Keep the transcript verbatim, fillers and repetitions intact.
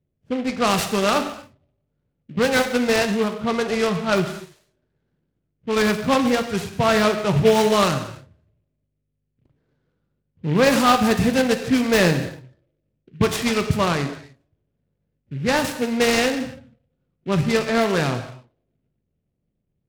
Bring the gospel up. Bring out the men who have come into your house. For they have come here to spy out the whole land. Rahab had hidden the two men, but she replied, yes, the men were here earlier,